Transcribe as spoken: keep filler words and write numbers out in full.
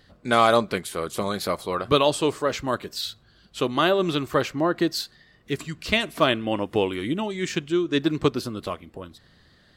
No, I don't think so. It's only South Florida. But also fresh markets. So Milam's and fresh markets, if you can't find Monopolio, you know what you should do? They didn't put this in the talking points.